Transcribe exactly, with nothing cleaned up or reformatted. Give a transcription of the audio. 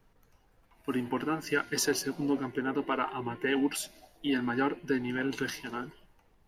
Por importancia, es el segundo campeonato para amateurs y el mayor de nivel regional.